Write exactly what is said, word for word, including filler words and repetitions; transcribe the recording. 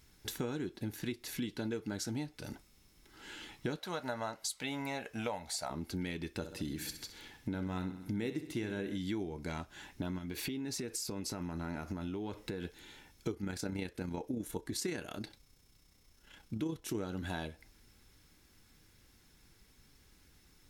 förut, den fritt flytande uppmärksamheten. Jag tror att när man springer långsamt meditativt, när man mediterar i yoga, när man befinner sig i ett sådant sammanhang att man låter uppmärksamheten vara ofokuserad, då tror jag de här